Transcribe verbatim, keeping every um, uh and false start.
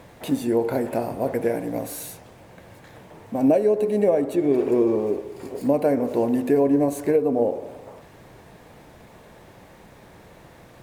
記事を書いたわけであります。まあ、内容的には一部マタイのと似ておりますけれども、